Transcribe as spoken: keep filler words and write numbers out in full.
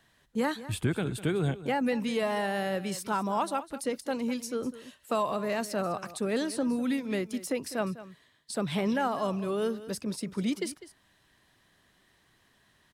Ja. I stykker, stykket her. Ja, men vi, er, vi strammer også op på teksterne hele tiden, for at være så aktuelle som muligt med de ting, som, som handler om noget, hvad skal man sige, politisk.